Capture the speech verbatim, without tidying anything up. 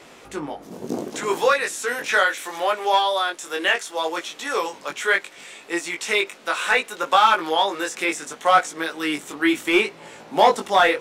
optimal. To avoid a surcharge from one wall onto the next wall, what you do, a trick, is you take the height of the bottom wall, in this case it's approximately three feet, multiply it